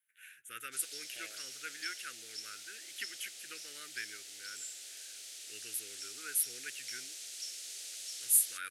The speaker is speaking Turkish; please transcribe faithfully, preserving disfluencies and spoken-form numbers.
Zaten mesela on kilo evet. kaldırabiliyorken normalde iki buçuk kilo falan deniyordum yani. O da zorluyordu ve sonraki gün asla